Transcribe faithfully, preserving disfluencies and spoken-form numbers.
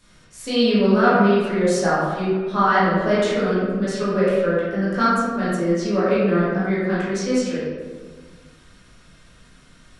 See, you will not read for yourself, you hide and play truant with Mister Whitford, and the consequence is you are ignorant of your country's history.